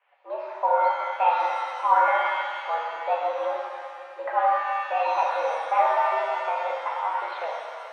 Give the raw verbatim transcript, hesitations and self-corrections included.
Miss Ford sent orders for the venue because there had been a very few attended by officials.